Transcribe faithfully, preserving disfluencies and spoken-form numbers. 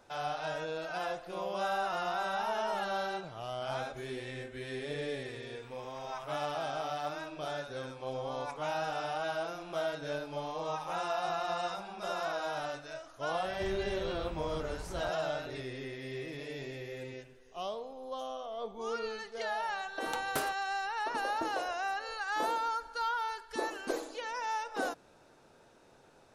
الأكوان حبيبي محمد محمد محمد خير المرسلين. الله